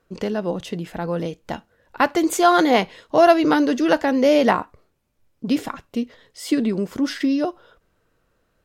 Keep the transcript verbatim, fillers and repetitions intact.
la voce di Fragoletta. «Attenzione! Ora vi mando giù la candela!» Difatti si udì un fruscio